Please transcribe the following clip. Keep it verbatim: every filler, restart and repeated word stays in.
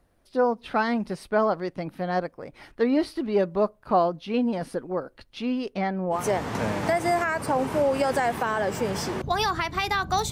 still trying to spell everything phonetically. There used to be a book called Genius at Work, G N Y. 但是他重复又再发了讯息。网友还拍到高